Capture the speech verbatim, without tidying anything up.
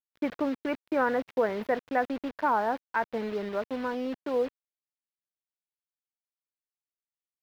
circunscripciones pueden ser clasificadas atendiendo a su magnitud